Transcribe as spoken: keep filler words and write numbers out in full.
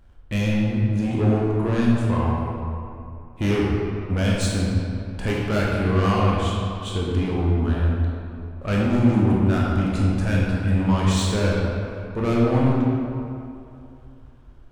and the old grandfather. "Here, Madston, take back your eyes," said the old man. "I knew you would not be content in my stead, but I wanted